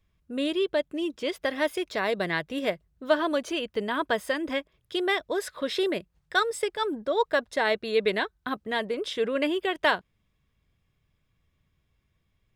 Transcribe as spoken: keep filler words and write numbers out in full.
मेरी पत्नी जिस तरह से चाय बनाती है वह मुझे इतना पसंद है कि मैं उस खुशी में कम से कम दो कप चाय पिए बिना अपना दिन शुरू नहीं करता।